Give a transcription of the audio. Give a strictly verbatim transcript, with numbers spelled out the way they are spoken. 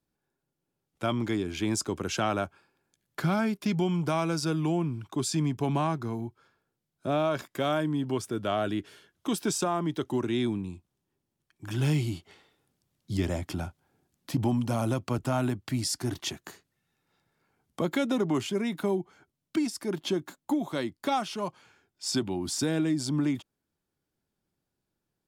Tam ga je ženska vprašala: kaj ti bom dala za lon, ko si mi pomagal? Ah, kaj mi boste dali, ko ste sami tako revni? Glej, je rekla, ti bom dala pa tale piskrček. Pa kadar boš rekel, piskrček, kuhaj kašo, se bo vselej zmleč.